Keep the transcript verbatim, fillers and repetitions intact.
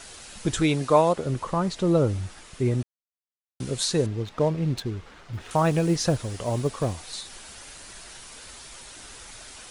Between God and Christ alone, the indictment of sin was gone into and finally settled on the cross.